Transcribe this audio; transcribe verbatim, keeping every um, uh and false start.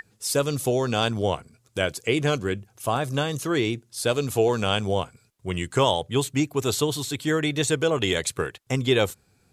seven four nine one. That's eight hundred, five nine three, seven four nine one. When you call, you'll speak with a Social Security disability expert and get a